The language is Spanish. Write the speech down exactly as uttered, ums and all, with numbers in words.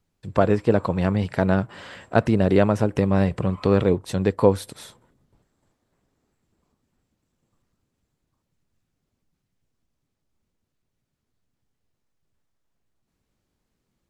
Parece que la comida mexicana atinaría más al tema de pronto de reducción de costos.